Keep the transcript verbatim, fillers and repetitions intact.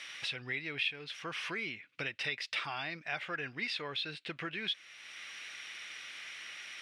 and radio shows for free, but it takes time, effort, and resources to produce.